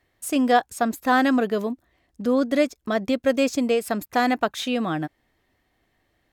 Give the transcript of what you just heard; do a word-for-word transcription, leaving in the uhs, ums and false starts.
ബാരഹസിംഗ സംസ്ഥാന മൃഗവും ദൂദ്രജ് മധ്യപ്രദേശിന്റെ സംസ്ഥാന പക്ഷിയുമാണ്.